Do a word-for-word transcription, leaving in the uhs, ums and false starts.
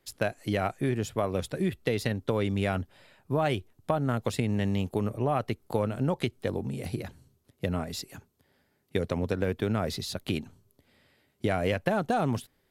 ja Yhdysvalloista yhteisen toimijan vai pannaanko sinne niin kuin laatikkoon nokittelumiehiä ja naisia, joita muuten löytyy naisissakin. Ja, ja tämä on, tämä on musta